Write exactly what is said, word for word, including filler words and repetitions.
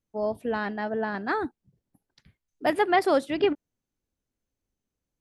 वो फलाना वलाना। मतलब मैं सोच रही हूँ कि